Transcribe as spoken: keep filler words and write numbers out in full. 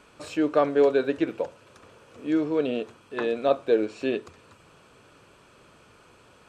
習慣病でできるというふうになってるし、